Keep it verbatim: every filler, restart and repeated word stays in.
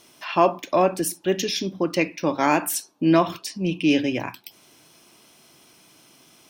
Hauptort des britischen Protektorats Nord-Nigeria.